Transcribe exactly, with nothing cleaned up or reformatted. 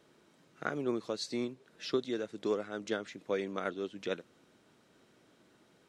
همین رو میخواستین؟ شد یه دفعه دور هم جمع شیم پای این مردا تو جلسه